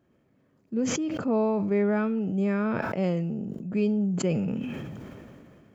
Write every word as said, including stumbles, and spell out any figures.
Lucy Koh Vikram Nair and Green Zeng